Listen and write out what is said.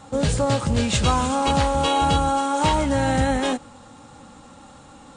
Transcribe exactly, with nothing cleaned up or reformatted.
Soll's doch nicht weinen.